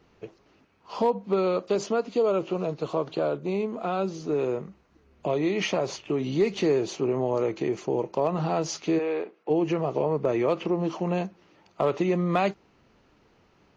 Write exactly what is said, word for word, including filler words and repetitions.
خب قسمتی که براتون انتخاب کردیم از آیه شصت و یک سوره مبارکه فرقان هست که اوج مقام بیات رو میخونه. البته یه مک